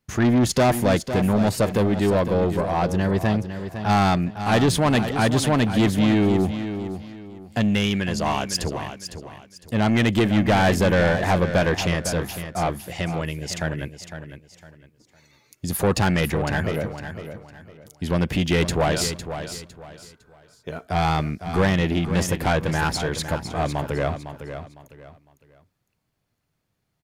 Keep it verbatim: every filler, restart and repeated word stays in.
preview stuff, preview like stuff, the normal like stuff that we do. I'll go over odds and everything. Um, um, I just want to I just want to give you a name and his odds to win, and I'm going to give you guys that are have a better chance of of him winning this tournament. He's a four-time major winner. He's won the P G A twice. Yeah. Um, granted, he missed the cut at the Masters a month ago.